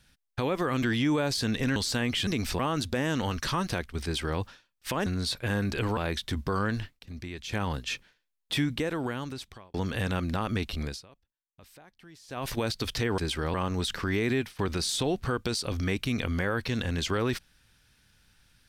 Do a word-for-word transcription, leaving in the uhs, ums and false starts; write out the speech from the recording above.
However, under U S and international sanctions, Iran's ban on contact with Israel, fines and flags to burn can be a challenge. To get around this problem, and I'm not making this up, a factory southwest of Tehran, Israel, Iran was created for the sole purpose of making American and Israeli